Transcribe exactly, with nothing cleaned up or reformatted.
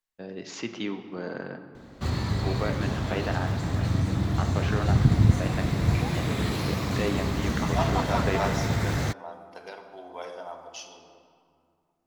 آآ السيتي و وبايرن ميونخ بعيدًا عن عن برشلونة في أي حاجة، يعني الأيام دي محمد برشلونة صلاح بعيدًا عن تجاربه بعيدًا عن برشلونة.